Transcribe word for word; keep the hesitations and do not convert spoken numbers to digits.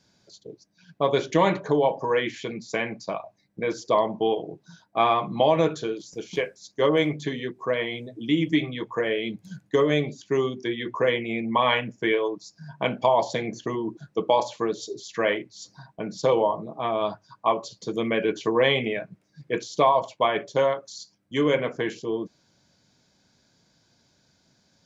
Now, this Joint Cooperation Center in Istanbul uh, monitors the ships going to Ukraine, leaving Ukraine, going through the Ukrainian minefields and passing through the Bosphorus Straits and so on uh, out to the Mediterranean. It's staffed by Turks, U N officials,